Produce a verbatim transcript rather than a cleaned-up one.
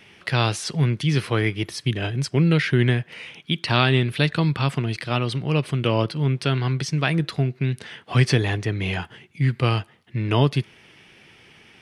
Und diese Folge geht es wieder ins wunderschöne Italien. Vielleicht kommen ein paar von euch gerade aus dem Urlaub von dort und ähm, haben ein bisschen Wein getrunken. Heute lernt ihr mehr über Norditalien.